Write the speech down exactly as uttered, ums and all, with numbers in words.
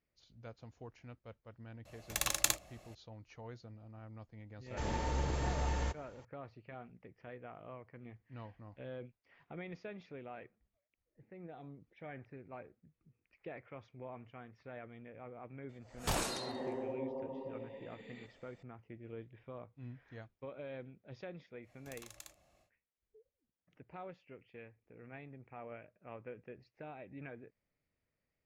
that's unfortunate, but but in many cases it's people's own choice, and, and I have nothing against yeah. that. Of course, you can't dictate that, or can you? No, no. Um, I mean, essentially, like the thing that I'm trying to like to get across what I'm trying to say. I mean, I, I'm moving to an area Matthew Deleuze touches on. If you, I think you spoke to Matthew Deleuze before. Mm, yeah. But um, essentially, for me, the power structure that remained in power, or that that started, you know, that